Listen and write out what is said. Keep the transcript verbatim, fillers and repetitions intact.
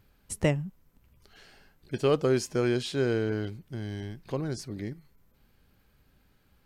אויסטר. פטריות אויסטר יש uh, uh, כל מיני סוגים.